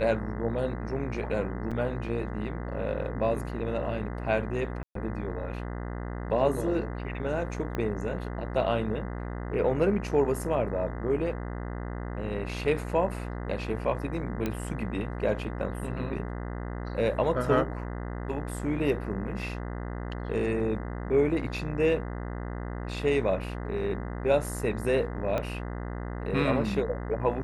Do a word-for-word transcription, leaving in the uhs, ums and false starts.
eğer Roman, Rumca, yani Rumence diyeyim, e, bazı kelimeler aynı. Perdeye perde diyorlar. Allah Bazı Allah. kelimeler çok benzer, hatta aynı. E, onların bir çorbası vardı abi. Böyle e, şeffaf, ya şeffaf dediğim böyle su gibi, gerçekten Hı su hı. gibi. E, ama Aha. tavuk tavuk suyuyla yapılmış. E, böyle içinde şey var, e, biraz sebze var. E, ama şey Hmm. var, böyle havuç